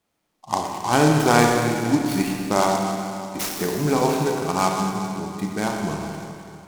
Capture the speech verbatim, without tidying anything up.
Auf allen Seiten gut sichtbar ist der umlaufende Graben und die Bergmauer.